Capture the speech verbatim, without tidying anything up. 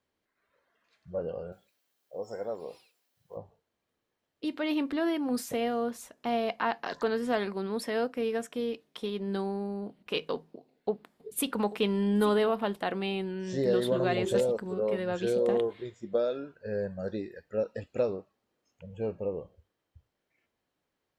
Vaya, vaya. Algo sagrado. Wow. Y por ejemplo, de museos, eh, a- a- ¿conoces algún museo que digas que, que no, que, o- o- sí, como que no deba faltarme en Sí, hay los buenos lugares así museos, como pero que el deba visitar? museo principal eh, en Madrid, es Pra- el Prado, el Museo del Prado.